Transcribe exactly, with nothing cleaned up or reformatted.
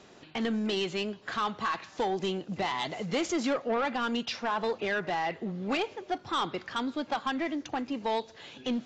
An amazing compact folding bed. This is your Origami travel air bed with the pump. It comes with the one hundred twenty volt in